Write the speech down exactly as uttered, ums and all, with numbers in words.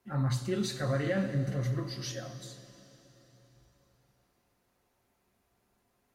amb estils que varien entre els grups socials.